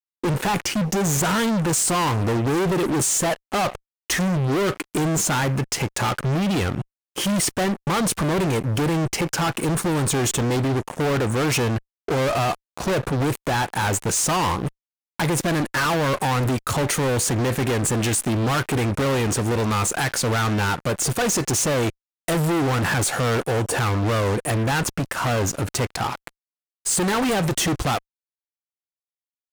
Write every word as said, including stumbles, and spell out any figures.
In fact, he designed the song, the way that it was set up to work inside the TikTok medium. He spent months promoting it, getting TikTok influencers to maybe record a version or a clip with that as the song. I could spend an hour on the cultural significance and just the marketing brilliance of Lil Nas X around that, but suffice it to say, everyone has heard Old Town Road, and that's because of TikTok. So now we have the two platforms.